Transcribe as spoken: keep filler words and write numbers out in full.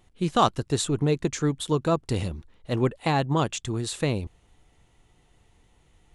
He thought that this would make the troops look up to him and would add much to his fame.